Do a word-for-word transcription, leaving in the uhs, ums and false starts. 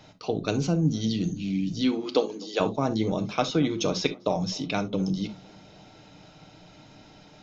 涂謹申議員如要動議有關議案，他需要在適當時間動議